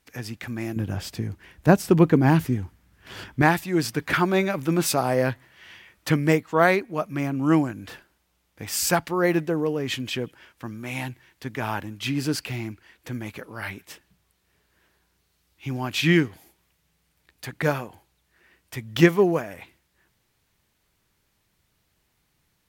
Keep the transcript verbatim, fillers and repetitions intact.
as he commanded us to. That's the book of Matthew. Matthew is the coming of the Messiah to make right what man ruined. They separated their relationship from man to God, and Jesus came to make it right. He wants you to go, to give away